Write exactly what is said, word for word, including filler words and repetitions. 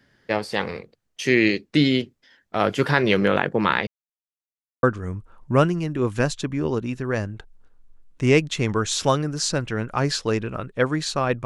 要想去第一，呃，就看你有没有来过马来。 Room, running into a vestibule at either end. The egg chamber slung in the center and isolated on every side by